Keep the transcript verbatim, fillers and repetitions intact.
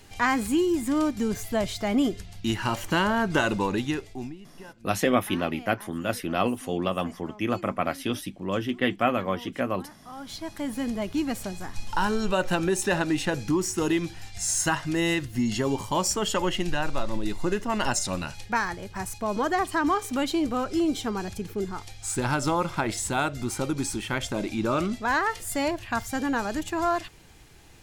عزیز و دوست داشتنی. I hafta درباره امید. La seva finalitat fundacional fou la d'enfortir la preparació psicològica i pedagògica dels عاشق زندگی بسازن. البته مثل همیشه دوست داریم سهم ویژه و خاص داشته باشین در برنامه خودتان اسرانه. بله، پس با ما در تماس باشین با این شماره تلفن ها سه هزار و هشتصد دویست و بیست و شش در ایران و صفر هفتصد و نود و چهار